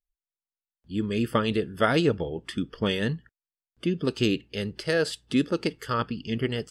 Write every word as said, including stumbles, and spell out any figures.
You may find it valuable to plan, duplicate, and test duplicate copy Internet